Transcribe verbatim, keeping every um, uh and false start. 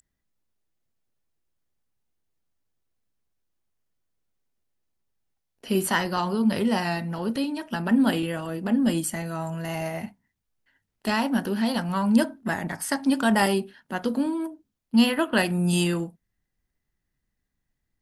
Thì Sài Gòn tôi nghĩ là nổi tiếng nhất là bánh mì rồi. Bánh mì Sài Gòn là cái mà tôi thấy là ngon nhất và đặc sắc nhất ở đây. Và tôi cũng nghe rất là nhiều